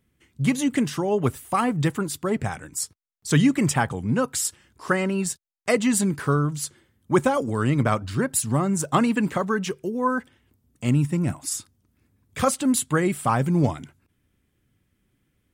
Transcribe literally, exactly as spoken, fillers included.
gives you control with five different spray patterns, so you can tackle nooks, crannies, edges, and curves without worrying about drips, runs, uneven coverage, or anything else. Custom Spray five in one.